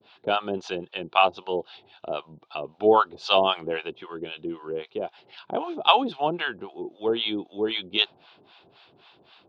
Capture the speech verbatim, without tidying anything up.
comments and, and possible uh, uh, Borg song there that you were going to do, Rick. Yeah, I always, I always wondered where you where you get